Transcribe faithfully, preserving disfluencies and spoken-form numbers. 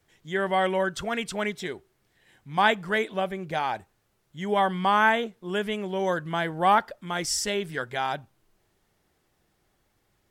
year of our Lord twenty twenty-two. My great loving God, you are my living Lord, my rock, my Savior, God.